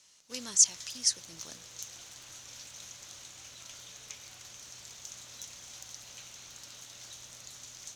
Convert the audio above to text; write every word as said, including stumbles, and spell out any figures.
We must have peace with England.